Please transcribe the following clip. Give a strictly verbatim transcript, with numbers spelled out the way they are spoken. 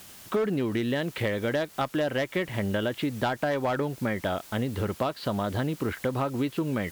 कड निवडिल्ल्यान खेळगड्याक आपल्या रॅकेट हँडलाची दाटाय वाडोवंक मेळटा आनी धरपाक समाधानी पृश्ठभाग वेंचूंक मेळटा.